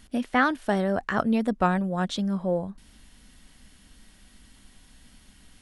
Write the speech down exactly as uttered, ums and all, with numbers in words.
They found Fido out near the barn watching a hole.